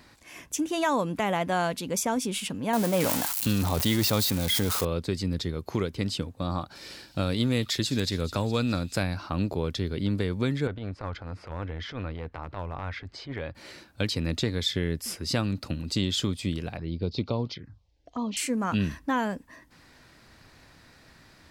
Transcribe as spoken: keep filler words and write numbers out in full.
今天要我们带来的这个消息是什么样的内容呢？嗯，好，第一个消息呢是和最近的这个酷热天气有关哈。呃，因为持续的这个高温呢，在韩国这个因为温热病造成的死亡人数呢也达到了二十七人，而且呢这个是此项统计数据以来的一个最高值。哦，是吗？嗯，那